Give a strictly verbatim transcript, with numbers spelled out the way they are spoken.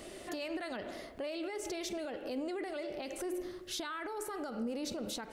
കേന്ദ്രങ്ങൾ, റെയിൽവേ സ്റ്റേഷനുകൾ എന്നിവിടങ്ങളിൽ എക്സൈസ് ഷാഡോ സംഘം നിരീക്ഷണം ശക്തി